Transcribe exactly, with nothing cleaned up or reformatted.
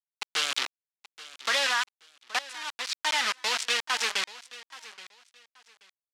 これはふたつの星からの降水数です。